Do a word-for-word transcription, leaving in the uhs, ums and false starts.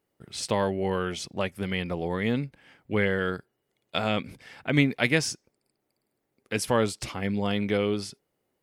Star Wars like The Mandalorian, where, um, I mean, I guess as far as timeline goes,